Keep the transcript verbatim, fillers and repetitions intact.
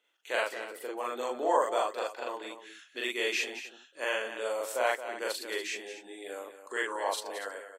Catholic. If they want to know more about death penalty mitigation and uh, fact investigation in the uh, greater Austin area.